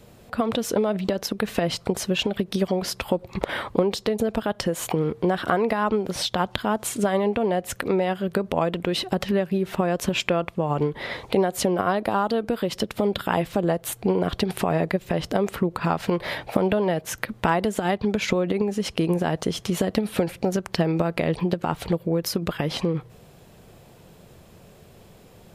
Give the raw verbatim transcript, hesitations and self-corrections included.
kommt es immer wieder zu Gefechten zwischen Regierungstruppen und den Separatisten. Nach Angaben des Stadtrats seien in Donezk mehrere Gebäude durch Artilleriefeuer zerstört worden. Die Nationalgarde berichtet von drei Verletzten nach dem Feuergefecht am Flughafen von Donezk. Beide Seiten beschuldigen sich gegenseitig, die seit dem fünften September geltende Waffenruhe zu brechen.